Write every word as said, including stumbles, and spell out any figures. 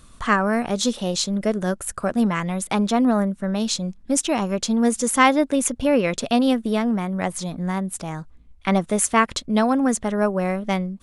Power, education, good looks, courtly manners, and general information, Mister Egerton was decidedly superior to any of the young men resident in Lansdale, and of this fact no one was better aware than